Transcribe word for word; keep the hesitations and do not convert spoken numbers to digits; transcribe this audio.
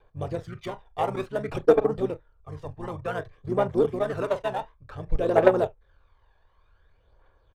माझ्या स्विचच्या आर्म रेस्टला मी घट्ट पकडून ठेवलं आणि संपूर्ण उड्डाणात विमान जोर जोराने हलत असताना घाम फुटायला लागला मला.